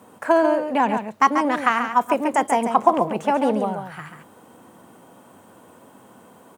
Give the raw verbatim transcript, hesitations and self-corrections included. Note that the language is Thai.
คือเดี๋ยวแป๊บนึงนะคะออฟฟิศมันจะเจ๊งเพราะพวกหนูไปเที่ยวดีมเวิร์ค่ะ